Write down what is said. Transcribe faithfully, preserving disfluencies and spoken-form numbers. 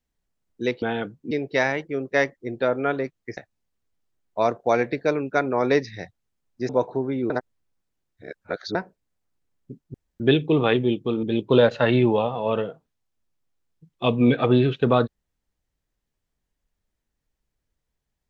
लेकिन मैं लेकिन क्या है कि उनका एक इंटरनल एक है और पॉलिटिकल उनका नॉलेज है जिस बखूबी यूज रखना। बिल्कुल भाई, बिल्कुल बिल्कुल ऐसा ही हुआ। और अब अभी उसके बाद